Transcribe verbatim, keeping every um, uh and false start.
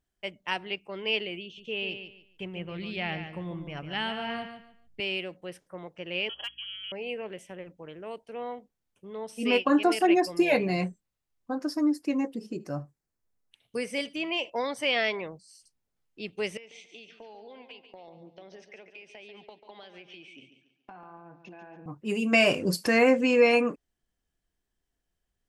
eh, hablé con él, le dije que me dolía el cómo me hablaba, pero pues como que le entra por un oído, le sale por el otro, no sé. Dime, ¿cuántos ¿qué me años tiene? ¿Cuántos años tiene tu hijito? Pues él tiene once años y pues es hijo único, entonces creo que es ahí un poco más difícil. Ah, claro. Y dime, ¿ustedes viven